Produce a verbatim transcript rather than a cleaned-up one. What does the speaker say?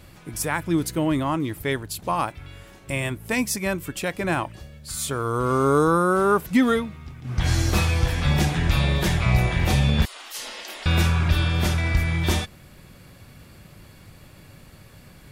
exactly what's going on in your favorite spot. And thanks again for checking out Surf Guru.